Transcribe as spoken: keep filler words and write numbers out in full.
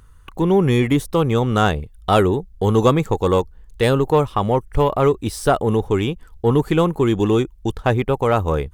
কোনো নিৰ্দিষ্ট নিয়ম নাই, আৰু অনুগামীসকলক তেওঁলোকৰ সামৰ্থ্য আৰু ইচ্ছা অনুসৰি অনুশীলন কৰিবলৈ উৎসাহিত কৰা হয়।